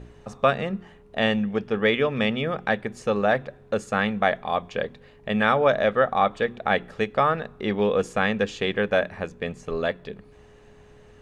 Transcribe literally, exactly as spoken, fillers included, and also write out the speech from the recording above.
button, and with the radial menu I could select assign by object, and now whatever object I click on, it will assign the shader that has been selected.